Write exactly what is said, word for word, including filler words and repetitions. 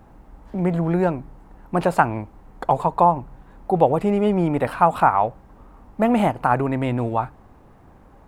ไม่รู้เรื่องมันจะสั่งเอาข้าวกล้องกูบอกว่าที่นี่ไม่มีมีแต่ข้าวขาวแม่งไม่แหกตาดูในเมนูวะ